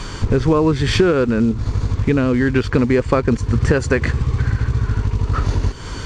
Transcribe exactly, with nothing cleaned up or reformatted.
as well as you should, and you know, you're just gonna be a fucking statistic.